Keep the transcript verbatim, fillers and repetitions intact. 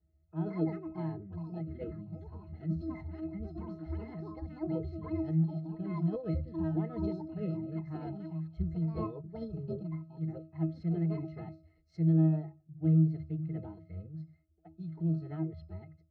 Although um, like Lady's harness, and it's just fast, and goes nowhere. Why not just here have two people, you know, have similar interests, similar ways of thinking about things, equals in that respect,